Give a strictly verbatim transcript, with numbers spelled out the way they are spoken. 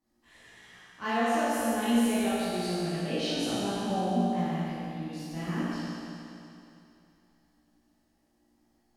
I also have some nice setup to do some renovations on my home, and I could use that.